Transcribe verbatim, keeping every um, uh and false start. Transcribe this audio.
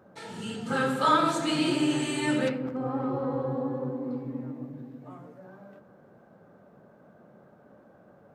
He performs miracles.